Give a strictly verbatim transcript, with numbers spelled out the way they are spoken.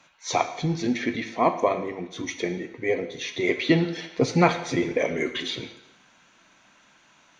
Zapfen sind für die Farbwahrnehmung zuständig, während die Stäbchen das Nachtsehen ermöglichen.